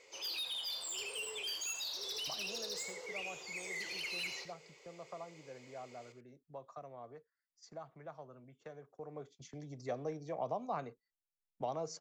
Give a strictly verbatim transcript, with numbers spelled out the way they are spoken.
Ben yine de tekrar amaçlı böyle bir ilk önce silah dükkanına falan giderim, bir yerlerde böyle bakarım abi. Silah milah alırım. Bir kere korumak için şimdi gideceğim. Yanına gideceğim. Adam da hani bana